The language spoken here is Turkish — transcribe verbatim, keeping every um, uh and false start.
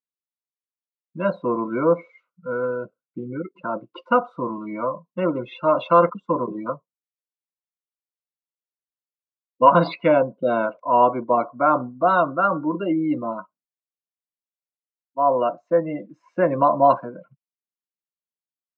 Ne soruluyor? Ee, bilmiyorum ki abi. Kitap soruluyor. Ne bileyim şarkı soruluyor. Başkentler. Abi bak ben ben ben burada iyiyim ha. Vallahi seni seni ma mahvederim.